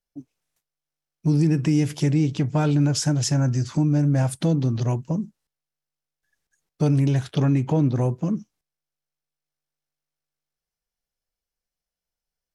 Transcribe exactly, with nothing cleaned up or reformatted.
μου δίνεται η ευκαιρία και πάλι να ξανασυναντηθούμε με αυτόν τον τρόπο, των ηλεκτρονικών τρόπων,